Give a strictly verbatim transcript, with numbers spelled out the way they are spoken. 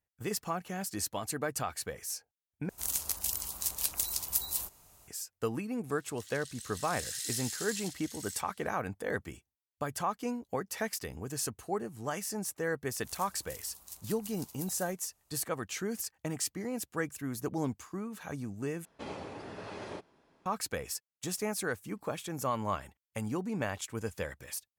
This podcast is sponsored by Talkspace. The leading virtual therapy provider is encouraging people to talk it out in therapy. By talking or texting with a supportive, licensed therapist at Talkspace, you'll gain insights, discover truths, and experience breakthroughs that will improve how you live. Talkspace. Just answer a few questions online, and you'll be matched with a therapist.